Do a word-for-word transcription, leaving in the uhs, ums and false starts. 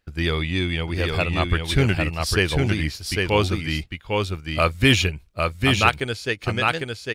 the O U, you know, we have had an opportunity to say the least because of the because of the uh, vision. Uh, vision. I'm not going to say commitment. I'm not going to say